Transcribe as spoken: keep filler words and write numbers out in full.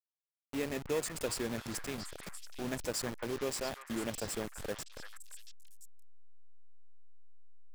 Tiene dos estaciones distintas, una estación calurosa y una estación fresca.